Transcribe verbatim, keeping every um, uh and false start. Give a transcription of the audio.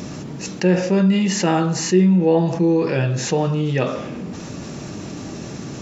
Stefanie Sun Sim Wong Hoo and Sonny Yap